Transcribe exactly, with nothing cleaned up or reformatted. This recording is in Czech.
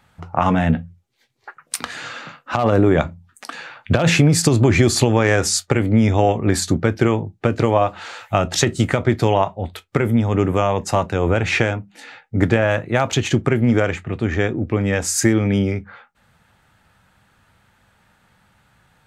Amen. Haleluja. Další místo z Božího slova je z prvního listu Petru, Petrova, třetí kapitola od prvního do dvacátého verše, kde já přečtu první verš, protože je úplně silný.